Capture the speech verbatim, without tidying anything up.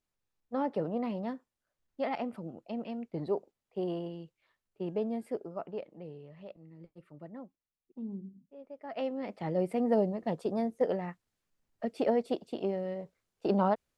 Nó là kiểu như này nhá, nghĩa là em phỏng em em tuyển dụng thì thì bên nhân sự gọi điện để hẹn lịch phỏng vấn không? Ừ. Thế, thế các em lại trả lời xanh dờn với cả chị nhân sự là ơ chị ơi chị chị chị nói